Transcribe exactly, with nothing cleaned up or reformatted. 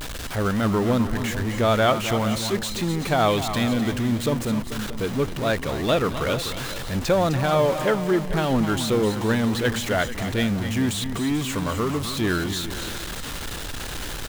I remember one picture he got out showing sixteen cows standing between something that looked like a letterpress and telling how every pound or so of Graham's extract contained the juice squeezed from a herd of steers.